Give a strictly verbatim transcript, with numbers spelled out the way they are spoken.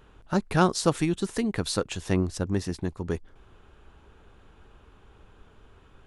"I can't suffer you to think of such a thing," said Missus Nickleby.